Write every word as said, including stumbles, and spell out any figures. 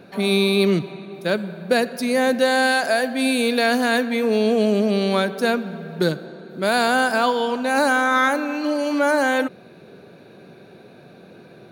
الرحيم تبت يدا أبي لهب وتب ما أغنى عنه ماله